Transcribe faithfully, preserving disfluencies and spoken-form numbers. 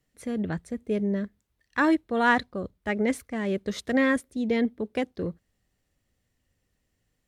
dvacet jedna. Ahoj Polárko, tak dneska je to čtrnáctý den poketu.